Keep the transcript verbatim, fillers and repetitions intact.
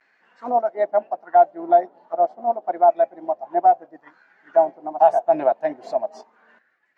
सुनौलो एफएम पत्रकारज्यूलाई र सुनौलो परिवारलाई पनि म धन्यवाद दिँदै बिदा हुन्छु। नमस्कार, धन्यवाद, थ्याङ्क यू सो मच।